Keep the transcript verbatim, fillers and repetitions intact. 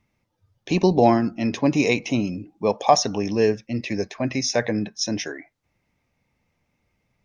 People born in twenty eighteen will possibly live into the twenty-second century.